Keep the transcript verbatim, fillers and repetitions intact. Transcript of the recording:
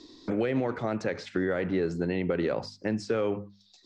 way more context for your ideas than anybody else. And so